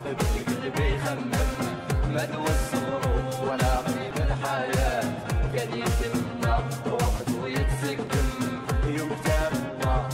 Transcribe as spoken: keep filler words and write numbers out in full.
قلبي خمم مدوى الظروف ولا قيم الحياة كان يتم وقت ويتسكم يوم